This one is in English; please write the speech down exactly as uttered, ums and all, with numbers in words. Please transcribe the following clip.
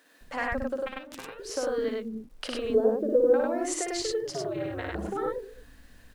pack up the so that it can be left at the railway station until we have enough one?